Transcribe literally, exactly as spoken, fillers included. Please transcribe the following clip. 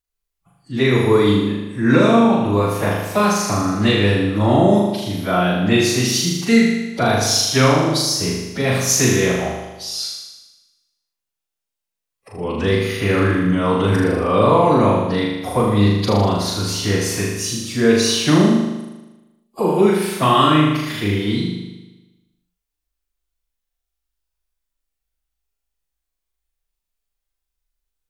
L'héroïne Laure doit faire face à un événement qui va nécessiter patience et persévérance. Pour décrire l'humeur de Laure lors des premiers temps associés à cette situation, Ruffin écrit